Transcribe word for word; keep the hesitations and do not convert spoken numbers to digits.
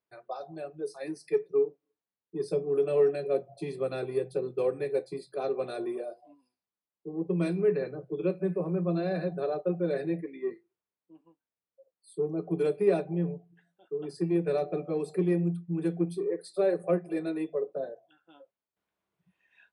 बाद में हमने साइंस के थ्रू ये सब उड़ना उड़ने का चीज बना लिया, चल दौड़ने का चीज कार बना लिया, तो वो तो मैनमेड है ना। कुदरत ने तो हमें बनाया है धरातल पे रहने के लिए। सो मैं कुदरती आदमी हूँ, तो इसीलिए धरातल पे उसके लिए मुझ, मुझे कुछ एक्स्ट्रा एफर्ट लेना नहीं पड़ता है।